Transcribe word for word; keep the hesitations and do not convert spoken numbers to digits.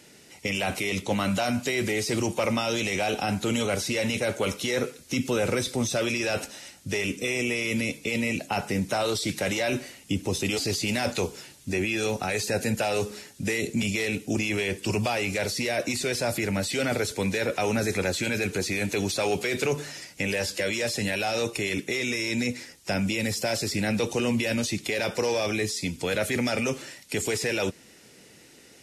en la que el comandante de ese grupo armado ilegal, Antonio García, niega cualquier tipo de responsabilidad del E L N en el atentado sicarial y posterior asesinato debido a este atentado de Miguel Uribe Turbay. García hizo esa afirmación al responder a unas declaraciones del presidente Gustavo Petro en las que había señalado que el E L N también está asesinando colombianos y que era probable, sin poder afirmarlo, que fuese el autor.